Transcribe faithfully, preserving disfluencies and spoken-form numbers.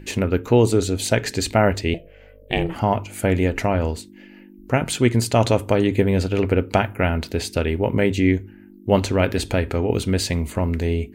of the causes of sex disparity in heart failure trials. Perhaps we can start off by you giving us a little bit of background to this study. What made you want to write this paper? What was missing from the